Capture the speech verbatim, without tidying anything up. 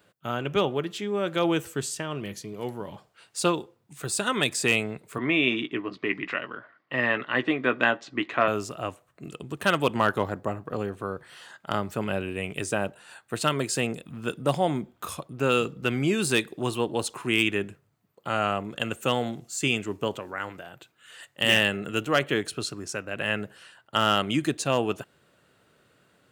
Uh, Nabil, what did you uh, go with for sound mixing overall? So for sound mixing, for me, it was Baby Driver. And I think that that's because of kind of what Marco had brought up earlier for um, film editing, is that for sound mixing, the, the whole, the, the music was what was created, um, and the film scenes were built around that. And yeah. the director explicitly said that. And um, you could tell with